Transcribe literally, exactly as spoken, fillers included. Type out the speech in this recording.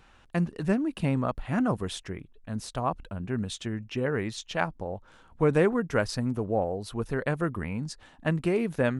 And then we came up Hanover Street and stopped under Mister Jerry's chapel, where they were dressing the walls with their evergreens, and gave them